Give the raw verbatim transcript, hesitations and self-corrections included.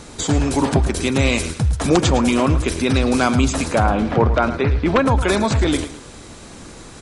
Es un grupo que tiene mucha unión, que tiene una mística importante y bueno, creemos que el